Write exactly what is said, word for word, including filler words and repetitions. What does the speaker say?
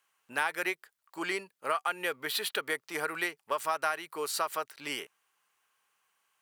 नागरिक, कुलीन र अन्य विशिष्ट व्यक्तिहरूले वफादारीको शपथ लिए।